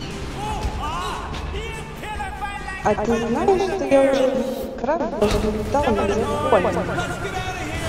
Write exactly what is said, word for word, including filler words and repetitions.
А ты знаешь, что я уже краб даже летал на телефоне?